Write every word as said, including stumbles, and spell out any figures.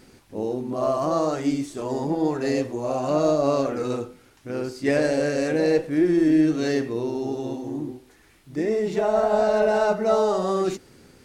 Ô maïs sont les voiles, le ciel est pur et beau. Déjà la blanche